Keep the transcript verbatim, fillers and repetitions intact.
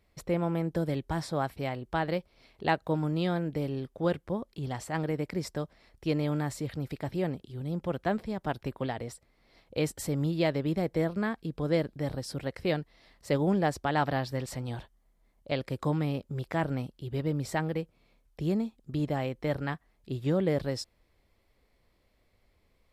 Este momento del paso hacia el Padre, la comunión del cuerpo y la sangre de Cristo, tiene una significación y una importancia particulares. Es semilla de vida eterna y poder de resurrección, según las palabras del Señor. El que come mi carne y bebe mi sangre, tiene vida eterna, y yo le resucito.